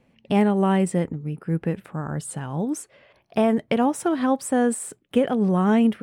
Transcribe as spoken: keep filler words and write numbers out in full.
analyze it and regroup it for ourselves. And it also helps us get aligned